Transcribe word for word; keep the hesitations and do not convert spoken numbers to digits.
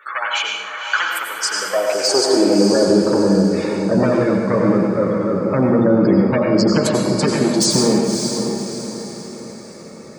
Crashing confidence in the banking system and the wider economy, and now we have a problem of, of, of unrelenting problems across, particularly to small